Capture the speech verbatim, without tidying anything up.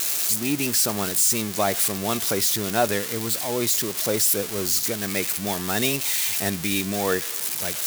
leading someone, it seemed like, from one place to another, it was always to a place that was going to make more money and be more like